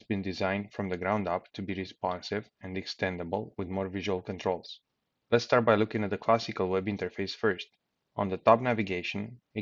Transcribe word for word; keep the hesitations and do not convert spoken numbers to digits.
has been designed from the ground up to be responsive and extendable with more visual controls. Let's start by looking at the classical web interface first. On the top navigation,